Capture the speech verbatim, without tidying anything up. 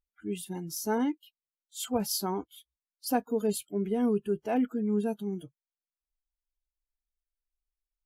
plus vingt-cinq, soixante, ça correspond bien au total que nous attendons.